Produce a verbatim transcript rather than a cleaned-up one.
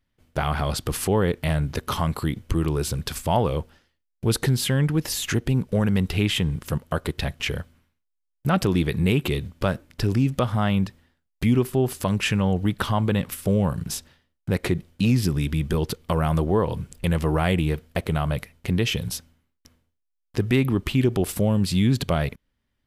Bauhaus before it, and the concrete brutalism to follow, was concerned with stripping ornamentation from architecture. Not to leave it naked, but to leave behind beautiful, functional, recombinant forms that could easily be built around the world in a variety of economic conditions. The big repeatable forms used by